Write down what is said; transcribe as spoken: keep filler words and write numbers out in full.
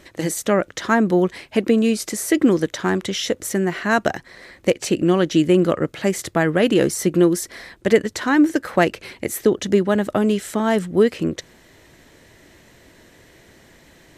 The historic time ball had been used to signal the time to ships in the harbour. That technology then got replaced by radio signals, but at the time of the quake, it's thought to be one of only five working